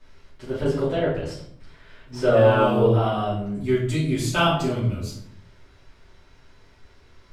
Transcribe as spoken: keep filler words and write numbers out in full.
to the physical therapist. So now, um, you do you stop doing those